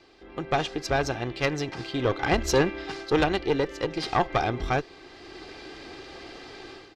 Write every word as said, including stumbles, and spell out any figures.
und beispielsweise einen Kensington Keylog einzeln, so landet ihr letztendlich auch bei einem Preis